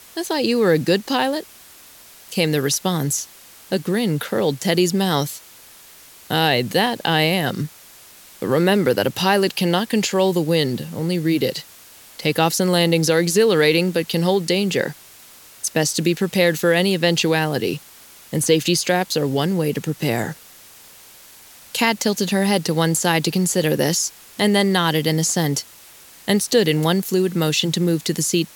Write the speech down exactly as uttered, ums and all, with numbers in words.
I thought you were a good pilot," came the response. A grin curled Teddy's mouth. "Aye, that I am. But remember that a pilot cannot control the wind, only read it. Takeoffs and landings are exhilarating, but can hold danger. It's best to be prepared for any eventuality, and safety straps are one way to prepare." Kat tilted her head to one side to consider this, and then nodded in assent, and stood in one fluid motion to move to the seat